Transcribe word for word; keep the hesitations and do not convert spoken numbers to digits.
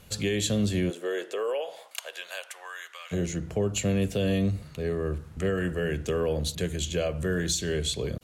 Investigations, he was very thorough. I didn't have to worry about his reports or anything. They were very, very thorough and took his job very seriously.